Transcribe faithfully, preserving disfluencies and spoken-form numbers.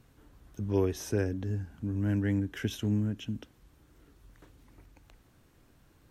the boy said, remembering the crystal merchant.